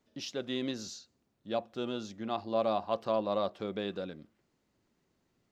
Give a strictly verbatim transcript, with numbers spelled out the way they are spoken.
işlediğimiz, yaptığımız günahlara, hatalara tövbe edelim.